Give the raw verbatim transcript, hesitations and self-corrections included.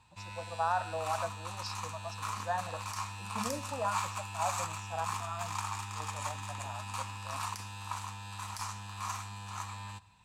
forse puoi trovarlo ad agosto, una cosa del genere, e comunque anche se a casa non sarà mai molto grande.